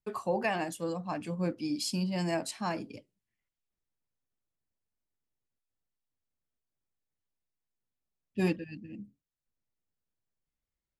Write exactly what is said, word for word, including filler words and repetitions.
口感来说的话，就会比新鲜的要差一点。对对对。